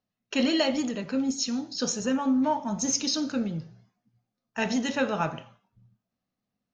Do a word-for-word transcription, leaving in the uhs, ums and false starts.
Quel est l'avis de la commission sur ces amendements en discussion commune ? Avis défavorable.